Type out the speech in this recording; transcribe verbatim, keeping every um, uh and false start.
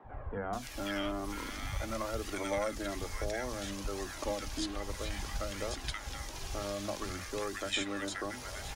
Yeah. Um, and then I had a bit of a lie down before, and there was quite a few other beams that turned up. Uh, I'm not really sure exactly where they're from.